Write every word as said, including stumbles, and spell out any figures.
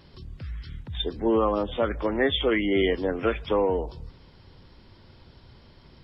se pudo avanzar con eso y en el resto